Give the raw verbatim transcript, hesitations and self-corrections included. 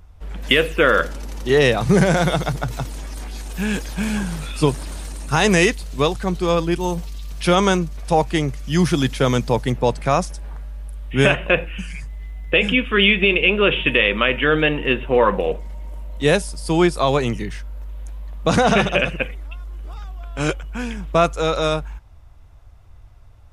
Yes, sir. Yeah. So, hi Nate. Welcome to our little German talking, usually German talking podcast. Yeah. Thank you for using English today. My German is horrible. Yes, so is our English. But uh, uh,